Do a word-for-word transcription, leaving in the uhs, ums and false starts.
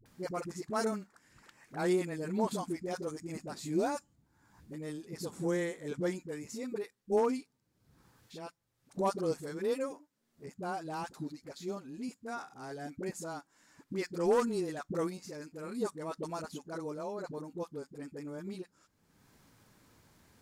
que participaron ahí en el hermoso anfiteatro que tiene esta ciudad. En el, eso fue el veinte de diciembre. Hoy, ya cuatro de febrero, está la adjudicación lista a la empresa Pietroboni de la provincia de Entre Ríos, que va a tomar a su cargo la obra por un costo de treinta y nueve mil